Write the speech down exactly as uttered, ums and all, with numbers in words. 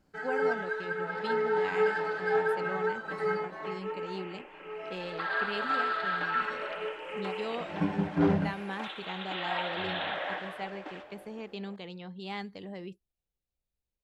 Recuerdo lo que los vi jugar en Barcelona, que fue un partido increíble. Eh, creería que mi, mi yo está más tirando al lado del Inter, a pesar de que el P S G tiene un cariño gigante, los he visto